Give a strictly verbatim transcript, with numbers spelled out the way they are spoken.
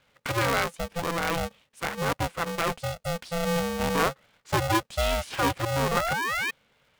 ถ้าราศีทำอะไรสามารถไปฟังไว้ที่ อี พี หนึ่งนี้นะส่วนวิธีใช้คำนวณมาคำ